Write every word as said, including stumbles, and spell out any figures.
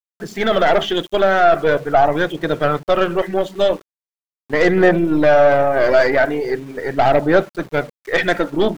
سينا ما نعرفش ندخلها بالعربيات وكده، فهنضطر نروح مواصلات، لان ال يعني العربيات احنا كجروب